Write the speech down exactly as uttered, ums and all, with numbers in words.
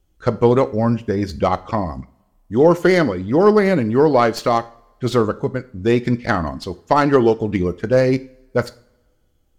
Kubota Orange Days dot com. Your family, your land, and your livestock deserve equipment they can count on. So find your local dealer today. That's